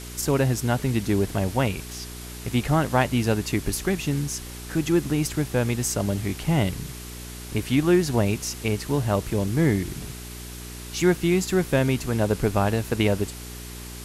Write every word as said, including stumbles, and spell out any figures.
sorta has nothing to do with my weight. If you can't write these other two prescriptions, could you at least refer me to someone who can? If you lose weight, it will help your mood. She refused to refer me to another provider for the other